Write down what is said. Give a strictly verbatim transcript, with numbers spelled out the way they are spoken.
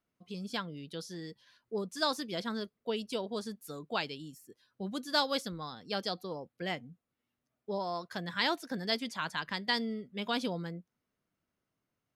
偏向于就是我知道是比较像是归咎或是责怪的意思，我不知道为什么要叫做 blame， 我可能还要可能再去查查看，但没关系，我们